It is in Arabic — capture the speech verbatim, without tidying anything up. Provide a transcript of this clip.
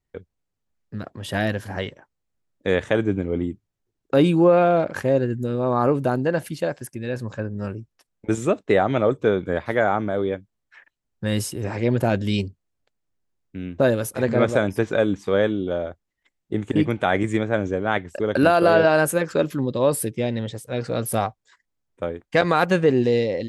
لا مش عارف الحقيقة. آه، خالد بن الوليد. ايوه خالد بن الوليد معروف، ده عندنا في شارع في اسكندريه اسمه خالد بن الوليد. بالظبط يا عم، انا قلت حاجه عامه قوي يعني. ماشي الحكايه متعادلين. مم. طيب اسالك تحب انا بقى. مثلا تسال سؤال آه، يمكن في... يكون تعجيزي مثلا زي اللي انا عجزته لك من لا لا شويه؟ لا انا اسالك سؤال في المتوسط يعني، مش هسالك سؤال صعب. طيب. كم عدد ال...